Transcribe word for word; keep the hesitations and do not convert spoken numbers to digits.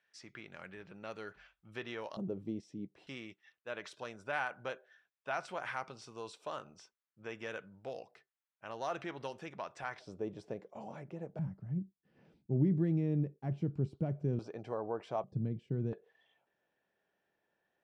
V C P. Now, I did another video on the V C P that explains that, but that's what happens to those funds. They get it bulk. And a lot of people don't think about taxes. They just think, oh, I get it back, right? Well, we bring in extra perspectives into our workshop to make sure that